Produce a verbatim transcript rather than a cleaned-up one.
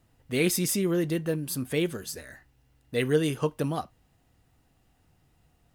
the A C C really did them some favors there. They really hooked them up.